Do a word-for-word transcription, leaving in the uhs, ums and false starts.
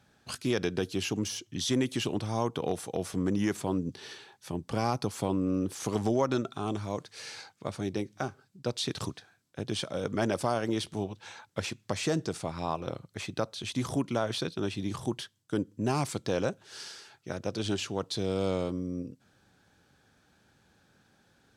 Omgekeerde, dat je soms zinnetjes onthoudt of, of een manier van, van praten of van verwoorden aanhoudt, waarvan je denkt, ah, dat zit goed. Dus uh, mijn ervaring is bijvoorbeeld, als je patiëntenverhalen, als je, dat, als je die goed luistert en als je die goed kunt navertellen, ja, dat is een soort Uh,